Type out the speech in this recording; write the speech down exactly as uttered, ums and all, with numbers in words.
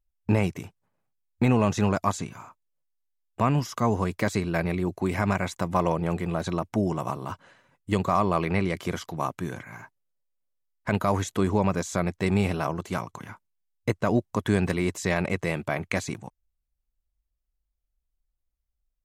Neiti, minulla on sinulle asiaa. Vanhus kauhoi käsillään ja liukui hämärästä valoon jonkinlaisella puulavalla, jonka alla oli neljä kirskuvaa pyörää. Hän kauhistui huomatessaan, ettei miehellä ollut jalkoja, että ukko työnteli itseään eteenpäin käsivo.